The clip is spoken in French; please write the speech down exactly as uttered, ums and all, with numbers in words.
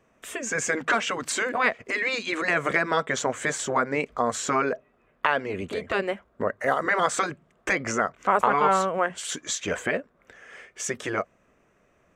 C'est une coche au-dessus. Ouais. Et lui, il voulait vraiment que son fils soit né en sol américain. Il tenait. Ouais. Et même en sol texan. Alors, encore, ouais. ce qu'il a fait, c'est qu'il a